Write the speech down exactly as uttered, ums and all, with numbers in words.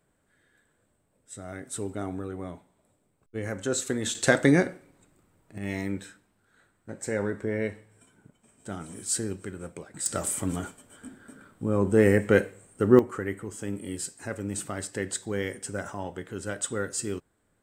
So it's all going really well. We have just finished tapping it, and that's our repair done. You see a bit of the black stuff from the weld there, but the real critical thing is having this face dead square to that hole, because that's where it seals.